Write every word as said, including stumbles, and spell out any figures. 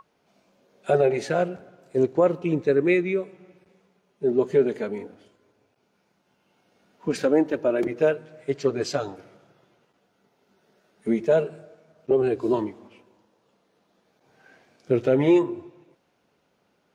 analizar el cuarto intermedio del bloqueo de caminos, justamente para evitar hechos de sangre, evitar problemas económicos, pero también